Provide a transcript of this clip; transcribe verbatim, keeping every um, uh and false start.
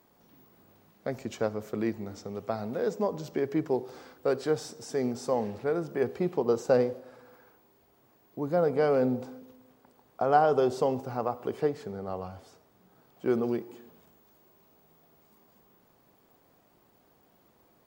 Thank you, Trevor, for leading us in the band. Let us not just be a people that just sing songs. Let us be a people that say, we're going to go and allow those songs to have application in our lives during the week.